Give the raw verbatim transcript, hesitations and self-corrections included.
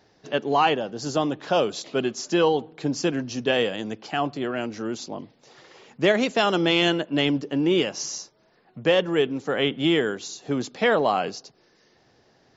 at Lydda. This is on the coast, but it's still considered Judea, in the county around Jerusalem. There he found a man named Aeneas, bedridden for eight years, who was paralyzed.